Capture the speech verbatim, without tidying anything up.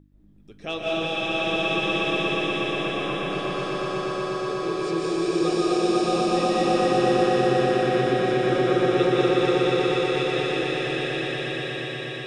The count.